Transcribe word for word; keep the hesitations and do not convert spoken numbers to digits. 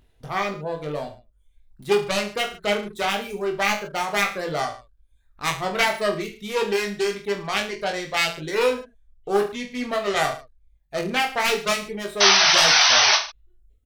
धान भ गेलहुं जे बैंकक कर्मचारी होयबाक दावा कयलक आ हमरा सँ वित्तीय लेन देन के मान्य करेबाक लेल ओटीपी मंगलक। एहिना पाई बैंक में सँ उड़ि जाइत छै।